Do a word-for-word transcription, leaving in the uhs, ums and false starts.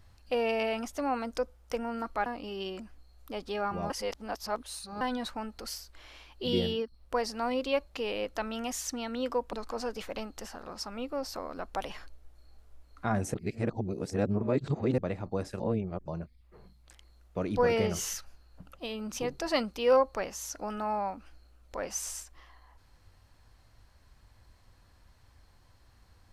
Eh, en este momento tengo una pareja y ya llevamos Wow. hace unos años juntos. Bien. Y pues no diría que también es mi amigo por dos cosas diferentes a los amigos o la pareja. Ah, en serio, dijera como será normal y tu de pareja puede ser hoy o no. Por, ¿y por qué no? Pues en cierto sentido, pues uno, pues